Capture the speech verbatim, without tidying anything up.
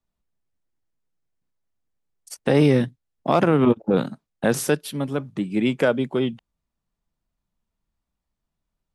सही है। और एज सच मतलब डिग्री का भी कोई